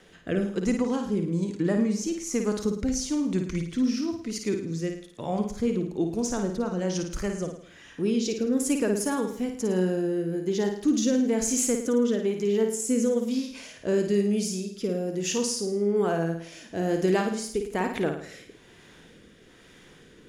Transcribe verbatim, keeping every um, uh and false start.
Alors, Déborah Rémy, la musique, c'est votre passion depuis toujours, puisque vous êtes entrée donc, au conservatoire à l'âge de treize ans. Oui, j'ai commencé comme ça, en fait, euh, déjà toute jeune, vers six sept ans, j'avais déjà ces envies euh, de musique, euh, de chansons, euh, euh, de l'art du spectacle.